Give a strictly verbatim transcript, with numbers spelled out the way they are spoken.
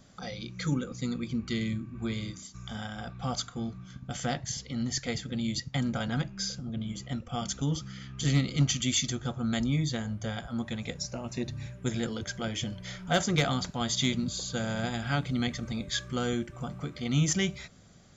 a cool little thing that we can do with uh, particle effects. In this case, we're going to use N Dynamics, and we're going to use N Particles. Just going to introduce you to a couple of menus, and uh, and we're going to get started with a little explosion. I often get asked by students, uh, how can you make something explode quite quickly and easily?